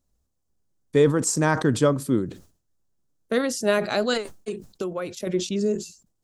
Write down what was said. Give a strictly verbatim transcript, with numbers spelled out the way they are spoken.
Favorite snack or junk food? Favorite snack? I like the white cheddar cheeses.